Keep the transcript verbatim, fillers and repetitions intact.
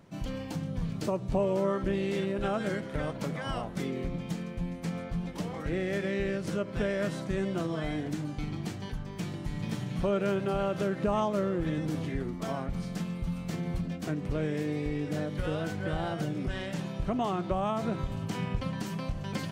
But pour me another cup of coffee. It is the best in the land. Put another dollar in the jukebox and play that truck driving man. Come on, Bob.